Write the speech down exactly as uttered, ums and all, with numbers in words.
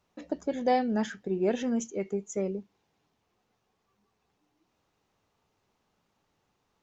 Мы подтверждаем нашу приверженность этой цели.